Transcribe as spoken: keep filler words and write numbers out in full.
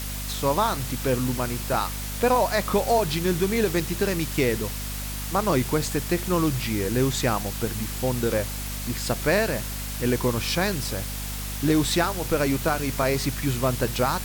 passo avanti per l'umanità. Però ecco, oggi nel duemilaventitré mi chiedo, ma noi queste tecnologie le usiamo per diffondere il sapere e le conoscenze? Le usiamo per aiutare i paesi più svantaggiati?